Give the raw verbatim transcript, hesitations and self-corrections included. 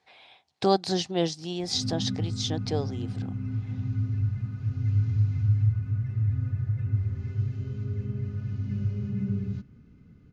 Todos os meus dias estão escritos no teu livro.